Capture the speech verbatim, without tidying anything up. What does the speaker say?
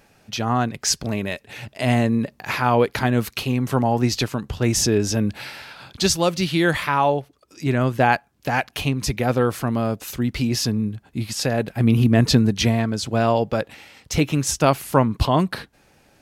John explain it and how it kind of came from all these different places, and just love to hear how, you know, that that came together from a three piece. And you said, I mean, he mentioned the Jam as well, but taking stuff from punk